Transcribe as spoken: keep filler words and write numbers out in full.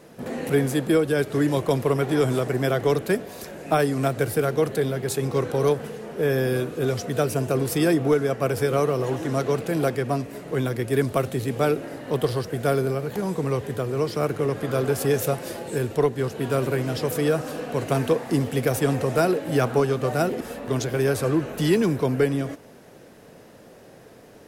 En principio ya estuvimos comprometidos en la primera corte. Hay una tercera corte en la que se incorporó eh, el Hospital Santa Lucía y vuelve a aparecer ahora la última corte en la que van o en la que quieren participar otros hospitales de la región, como el Hospital de los Arcos, el Hospital de Cieza, el propio Hospital Reina Sofía. Por tanto, implicación total y apoyo total. La Consejería de Salud tiene un convenio